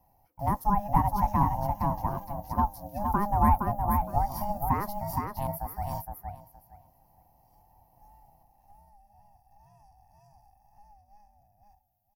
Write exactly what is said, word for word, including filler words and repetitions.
And that's why you gotta check out, check out John. You'll find the right, find the right, your tune faster, faster, and for free, and for free.